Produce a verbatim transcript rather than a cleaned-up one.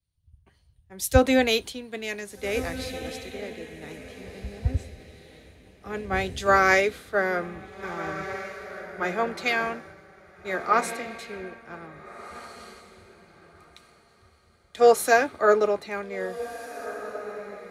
I'm still doing eighteen bananas a day. Actually, yesterday I did nineteen bananas on my drive from um, my hometown near Austin to um, Tulsa, or a little town near